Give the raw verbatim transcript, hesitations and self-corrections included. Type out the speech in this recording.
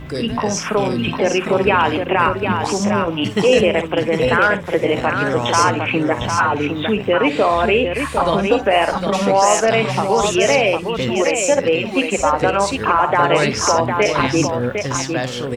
I confronti territoriali tra i comuni e le rappresentanze delle parti sociali, sindacali sui territori, appunto per promuovere e favorire misure e interventi che vadano a dare risposte a dei